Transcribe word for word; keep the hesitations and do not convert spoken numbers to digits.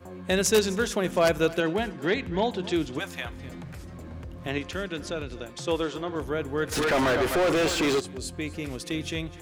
And it says in verse twenty-five that there went great multitudes with him. And he turned and said unto them. So there's a number of red words that come right before this. Jesus was speaking, was teaching.